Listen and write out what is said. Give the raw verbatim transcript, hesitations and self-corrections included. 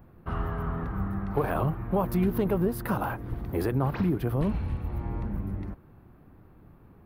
Well, what do you think of this color? Is it not beautiful?